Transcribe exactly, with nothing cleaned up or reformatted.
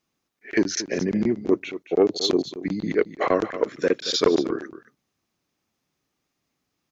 His enemy would also be a part of that soul.